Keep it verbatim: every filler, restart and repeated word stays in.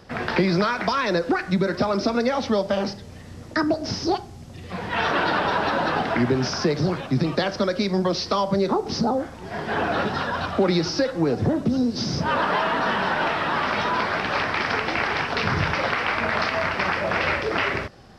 He's not buying it. What? You better tell him something else real fast. I've been sick. You've been sick? Yeah. You think that's going to keep him from stomping you? Hope so. What are you sick with? Herpes.